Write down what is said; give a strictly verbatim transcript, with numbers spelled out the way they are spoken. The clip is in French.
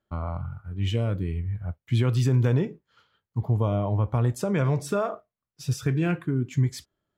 à déjà des, à plusieurs dizaines d'années. Donc on va, on va parler de ça. Mais avant de ça, ça serait bien que tu m'expliques